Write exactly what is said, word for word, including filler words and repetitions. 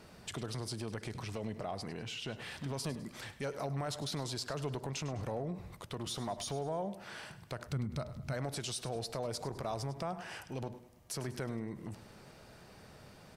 tak som sa cítil taký akože veľmi prázdny, vieš. Že vlastne, ja, alebo moja skúsenosť je s každou dokončenou hrou, ktorú som absolvoval, tak ten, tá, tá emócia, čo z toho ostala, je skôr prázdnota, lebo celý ten